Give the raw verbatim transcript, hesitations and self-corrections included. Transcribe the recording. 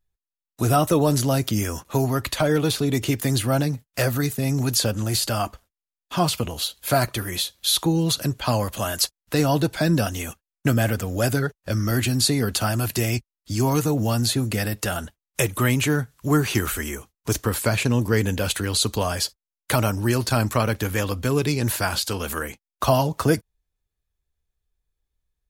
Without the ones like you, who work tirelessly to keep things running, everything would suddenly stop. Hospitals, factories, schools, and power plants, they all depend on you. No matter the weather, emergency, or time of day, you're the ones who get it done. At Grainger, we're here for you with professional-grade industrial supplies. Count on real-time product availability and fast delivery. Call, click.